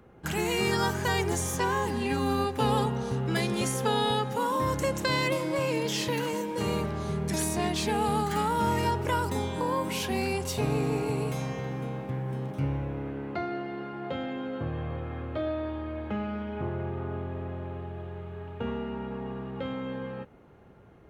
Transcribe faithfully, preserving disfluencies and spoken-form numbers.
Крила хай несе любов, мені свободи двері відчини. Ти все, чого я прагну у житті.